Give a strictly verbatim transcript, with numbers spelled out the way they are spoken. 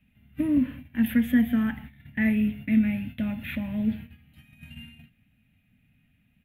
Oh, at first I thought I made my dog fall.